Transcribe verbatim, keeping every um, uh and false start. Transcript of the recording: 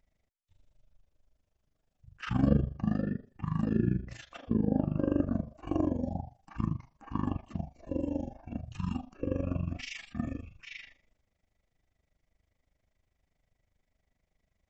Joe built the old Tornado-powered Pink Panther car of the eponymous films.